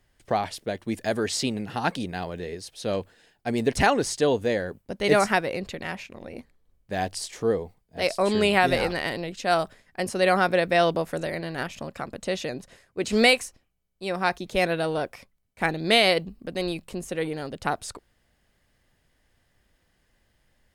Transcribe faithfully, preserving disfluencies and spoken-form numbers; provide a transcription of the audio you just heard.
prospect we've ever seen in hockey nowadays. So, I mean, their talent is still there. But they it's, don't have it internationally. That's true. That's they only true. have yeah. it in the N H L, and so they don't have it available for their international competitions, which makes, you know, Hockey Canada look kind of mid, but then you consider, you know, the top score.